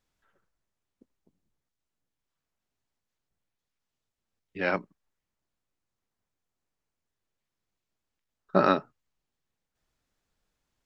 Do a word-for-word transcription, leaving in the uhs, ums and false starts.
Yeah. Huh.